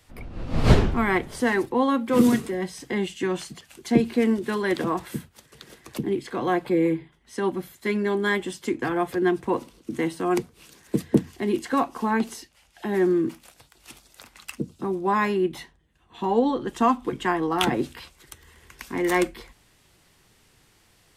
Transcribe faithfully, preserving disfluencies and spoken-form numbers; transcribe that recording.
Alright, so all I've done with this is just taken the lid off, and it's got like a silver thing on there. Just took that off and then put this on, and it's got quite um, a wide hole at the top, which I like. I like